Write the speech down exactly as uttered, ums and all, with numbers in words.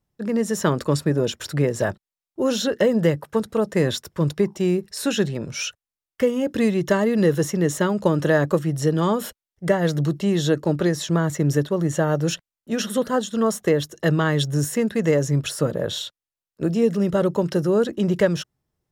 Organização de Consumidores Portuguesa. Hoje, em D E C ponto proteste ponto pt, sugerimos: quem é prioritário na vacinação contra a covid dezanove, gás de botija com preços máximos atualizados e os resultados do nosso teste a mais de cento e dez impressoras. No dia de limpar o computador, indicamos